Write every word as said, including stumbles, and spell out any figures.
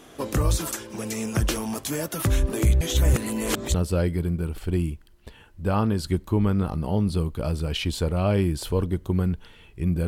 Мы не найдем ответов, да и не шевеление. Nazeigerin der Früh. Dan ist gekommen an Onsog, als Schisserei ist vorgekommen in der